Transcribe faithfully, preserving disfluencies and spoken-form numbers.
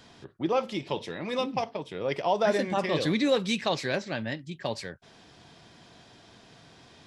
We love geek culture and we love pop culture, like all that in pop culture. We do love geek culture. That's what I meant. Geek culture.